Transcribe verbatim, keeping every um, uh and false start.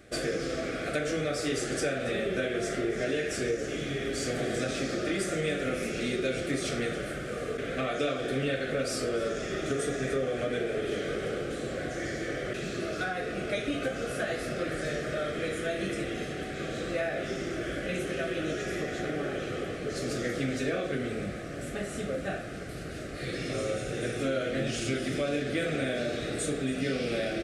А также у нас есть специальные дайверские коллекции с защитой триста метров и даже тысяча метров. А, да, вот у меня как раз трехсотметровая модель. А какие корпуса использует производитель для изготовления песочного? В смысле, какие материалы применены? Спасибо, да. Это, конечно же, гипоаллергенная, двухсотлегированная